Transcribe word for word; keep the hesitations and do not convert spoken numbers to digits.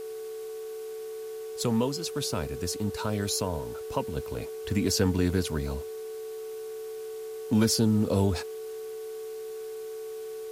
So Moses recited this entire song publicly to the assembly of Israel. Listen, O